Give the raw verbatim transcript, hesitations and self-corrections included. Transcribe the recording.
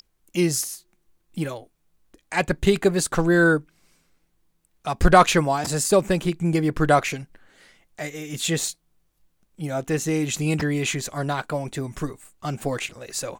is, you know, at the peak of his career uh, production-wise. I still think he can give you production. It's just, you know, at this age, the injury issues are not going to improve, unfortunately. So